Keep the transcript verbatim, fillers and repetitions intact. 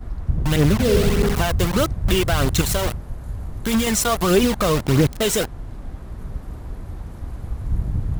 nền nút và từng bước đi vào chiều sâu. Tuy nhiên so với yêu cầu của việc xây dựng